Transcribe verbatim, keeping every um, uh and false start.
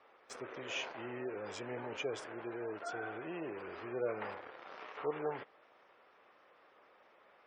сто тысяч, и земельный участок выделяется, и федеральный орган